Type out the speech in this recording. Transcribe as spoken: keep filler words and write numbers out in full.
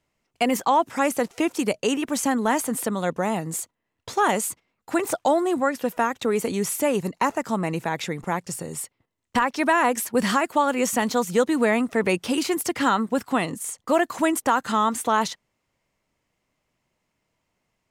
And is all priced at fifty to eighty percent less than similar brands. Plus, Quince only works with factories that use safe and ethical manufacturing practices. Pack your bags with high-quality essentials you'll be wearing for vacations to come with Quince. Go to quince dot com slash